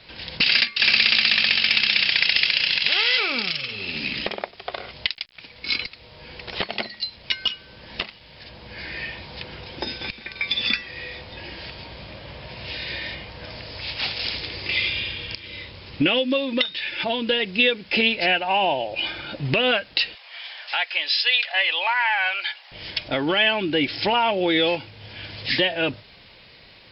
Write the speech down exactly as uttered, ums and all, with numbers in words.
No movement on that give key at all, but I can see a line around the flywheel that uh,